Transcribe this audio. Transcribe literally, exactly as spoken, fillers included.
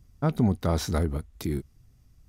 なと思ったアースダイバーっていう